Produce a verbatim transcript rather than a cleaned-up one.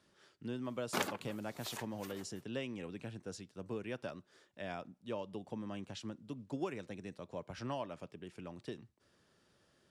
Nu när man börjar säga att okay, men det här kanske kommer hålla i sig lite längre och det kanske inte ens riktigt har börjat än. Eh, ja, då kommer man kanske, då går det helt enkelt inte att ha kvar personalen för att det blir för lång tid.